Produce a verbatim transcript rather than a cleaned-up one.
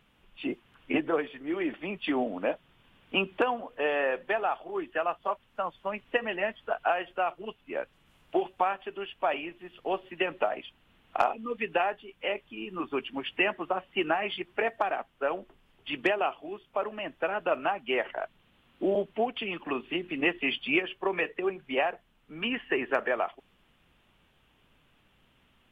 e dois mil e vinte e um, né? Então, é, Belarus, ela sofre sanções semelhantes às da Rússia por parte dos países ocidentais. A novidade é que, nos últimos tempos, há sinais de preparação de Belarus para uma entrada na guerra. O Putin, inclusive, nesses dias, prometeu enviar mísseis a Belarus.